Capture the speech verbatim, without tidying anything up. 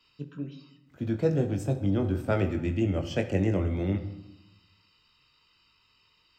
et plus. Plus de quatre virgule cinq millions de femmes et de bébés meurent chaque année dans le monde